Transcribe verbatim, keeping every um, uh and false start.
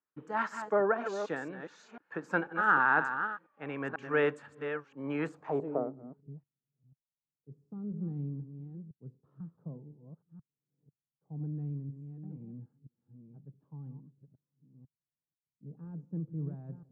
desperation, puts an ad in a Madrid newspaper. His son's name was Paco, common name in Spain at the time. The ad simply read,